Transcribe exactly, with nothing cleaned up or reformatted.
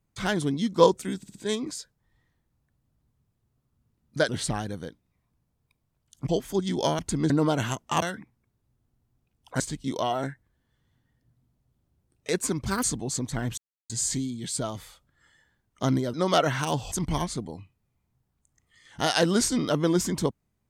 times when you go through things, that other side of it. Hopeful you are optimistic, no matter how optimistic you are. It's impossible sometimes to see yourself on the other, no matter how it's impossible. I, I listen, I've been listening to a